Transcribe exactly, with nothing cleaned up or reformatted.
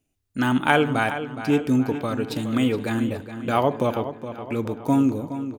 Nam Albert tye tung kupoto ceng me Uganda dok opoko lobo Congo